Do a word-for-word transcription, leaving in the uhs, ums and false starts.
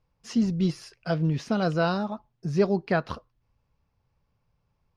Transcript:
six BIS avenue Saint-Lazare, zéro quatre,